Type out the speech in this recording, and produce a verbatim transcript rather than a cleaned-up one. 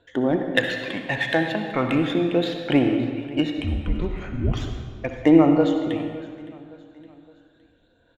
To an extreme. Extension producing the springs is due to the force acting on the spring.